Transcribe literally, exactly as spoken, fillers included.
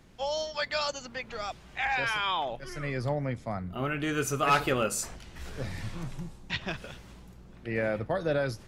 Oh my god, there's a big drop. Ow! Destiny is only fun. I want to do this with Oculus. the uh, the part that has